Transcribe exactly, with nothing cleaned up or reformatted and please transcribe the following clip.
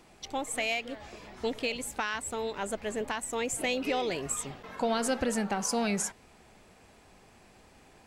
Consegue com que eles façam as apresentações sem violência. Com as apresentações,